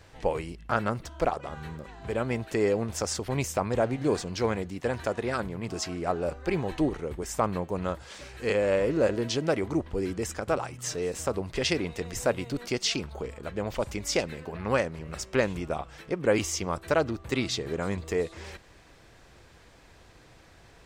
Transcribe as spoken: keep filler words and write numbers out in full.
Poi Anant Pradhan, veramente un sassofonista meraviglioso, un giovane di trentatré anni unitosi al primo tour quest'anno con eh, il leggendario gruppo dei The Skatalites. È stato un piacere intervistarli tutti e cinque, l'abbiamo fatto insieme con Noemi, una splendida e bravissima traduttrice, veramente